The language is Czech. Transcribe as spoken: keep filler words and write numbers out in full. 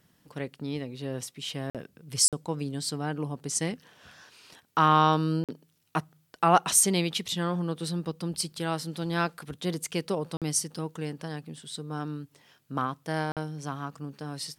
korektní, takže spíše vysokovýnosové dluhopisy. A, a, ale asi největší přidanou hodnotu jsem potom cítila, jsem to nějak, protože vždycky je to o tom, jestli toho klienta nějakým způsobem máte zaháknuté, jestli